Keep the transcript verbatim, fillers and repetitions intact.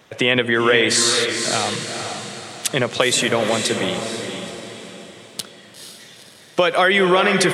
at the end of your race um, in a place you don't want to be. But are you running to